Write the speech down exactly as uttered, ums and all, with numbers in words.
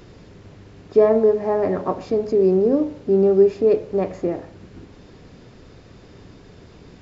Gem will have an option to renew renegotiate next year